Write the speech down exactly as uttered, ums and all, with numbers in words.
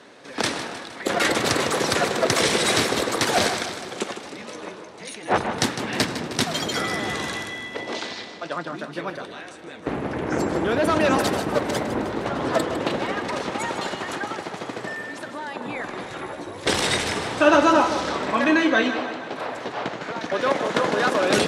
换脚换脚，先换脚。有人在上面哦。炸到炸到，旁边那一百一。我丢我丢我压手雷。